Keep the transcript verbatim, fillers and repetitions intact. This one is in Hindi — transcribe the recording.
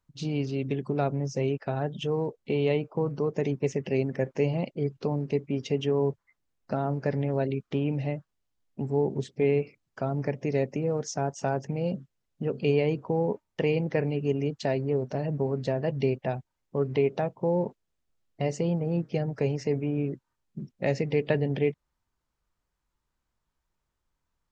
जी जी, बिल्कुल आपने सही कहा। जो एआई को दो तरीके से ट्रेन करते हैं, एक तो उनके पीछे जो काम करने वाली टीम है वो उस पे काम करती रहती है, और साथ साथ में जो एआई को ट्रेन करने के लिए चाहिए होता है बहुत ज़्यादा डेटा। और डेटा को ऐसे ही नहीं कि हम कहीं से भी ऐसे डेटा जनरेट